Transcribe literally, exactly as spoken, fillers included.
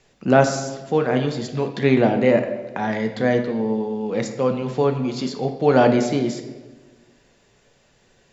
last phone I use is note three lah. Then I try to explore new phone which is Oppo lah. They say is